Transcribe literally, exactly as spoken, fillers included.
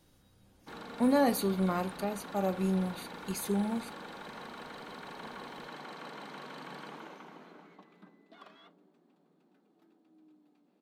Una de sus marcas para vinos y zumos